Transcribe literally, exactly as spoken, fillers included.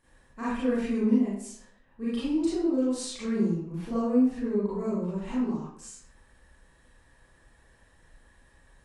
After a few minutes, we came to a little stream flowing through a grove of hemlocks.